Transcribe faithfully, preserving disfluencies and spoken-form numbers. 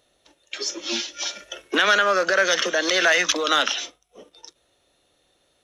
nama nama gaggara galchuudhaan nee laayif goonaaf